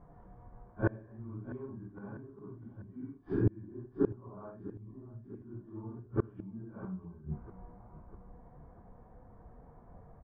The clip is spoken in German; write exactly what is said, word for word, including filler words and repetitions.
Ein Museum designt und verfügt der Besitzer vor der Institution verschiedene Sammlungen.